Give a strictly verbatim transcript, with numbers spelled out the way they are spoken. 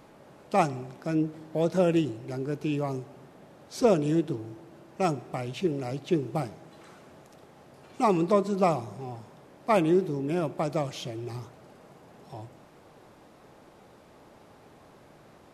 但跟伯特利两个地方设牛犊，让百姓来敬拜。那我们都知道哦，拜牛犊没有拜到神啊，哦，